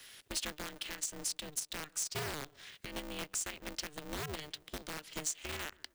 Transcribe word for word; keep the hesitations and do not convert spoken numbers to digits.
Mister Von Casson stood stock still, and in the excitement of the moment pulled off his hat.